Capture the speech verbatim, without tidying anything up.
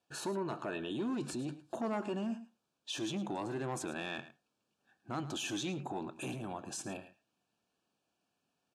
その中でね、唯一一個だけね、主人公忘れてますよね。なんと主人公のエレンはですね、